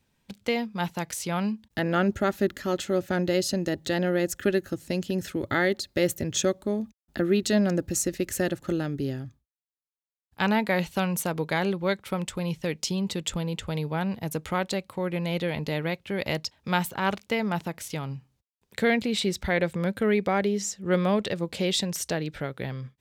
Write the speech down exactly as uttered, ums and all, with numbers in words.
Arte más Acción, a non-profit cultural foundation that generates critical thinking through art based in Choco, a region on the Pacific side of Colombia. Ana Garzón Sabogal worked from twenty thirteen to twenty twenty-one as a project coordinator and director at Más Arte Más Acción. Currently, she's part of Mercury Body's Remote Evocation Study Program.